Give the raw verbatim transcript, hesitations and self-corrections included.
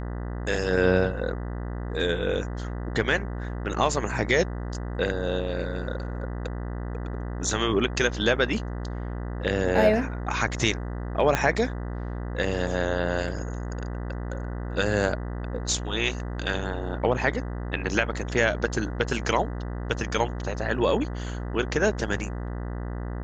آه آه وكمان من اعظم الحاجات، آه زي ما بيقولك كده في اللعبه دي، آه ايوه. حاجتين. اول حاجه، آه آه اسمه ايه آه اول حاجه ان اللعبه كان فيها باتل باتل جراوند. باتل جراوند بتاعتها حلوه قوي. وغير كده تمانين